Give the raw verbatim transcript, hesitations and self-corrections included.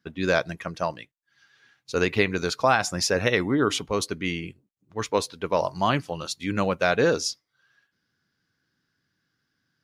but do that and then come tell me. So they came to this class and they said, hey, we are supposed to be, we're supposed to develop mindfulness. Do you know what that is?